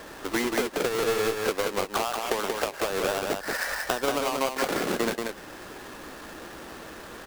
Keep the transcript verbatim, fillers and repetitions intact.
research about passport and stuff like that. I don't know how much, you know,